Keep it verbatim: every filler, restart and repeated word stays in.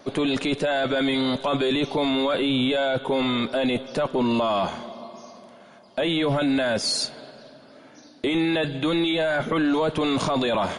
أوتوا الكتاب من قبلكم وإياكم أن اتقوا الله. أيها الناس، إن الدنيا حلوة خضرة